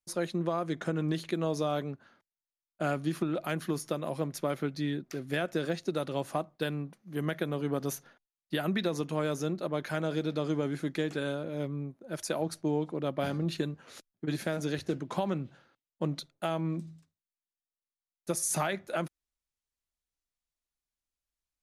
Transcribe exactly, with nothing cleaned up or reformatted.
ausreichend war. Wir können nicht genau sagen, äh, wie viel Einfluss dann auch im Zweifel die, der Wert der Rechte darauf hat, denn wir meckern darüber, dass die Anbieter so teuer sind, aber keiner redet darüber, wie viel Geld der ähm, F C Augsburg oder Bayern München über die Fernsehrechte bekommen. Und ähm, das zeigt einfach